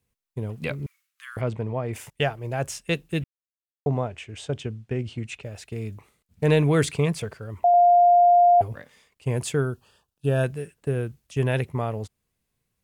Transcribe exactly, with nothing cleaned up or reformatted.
you know, yep. their husband, wife. Yeah, I mean, that's it. It's so much. There's such a big, huge cascade. And then where's cancer occur? You know, right. Cancer, yeah, the, the genetic models